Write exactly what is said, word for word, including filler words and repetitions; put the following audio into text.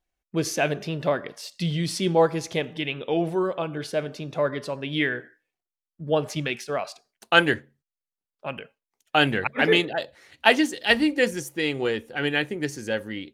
with seventeen targets. Do you see Marcus Kemp getting over under seventeen targets on the year once he makes the roster? Under. Under. Under. I mean, I, I just, I think there's this thing with, I mean, I think this is every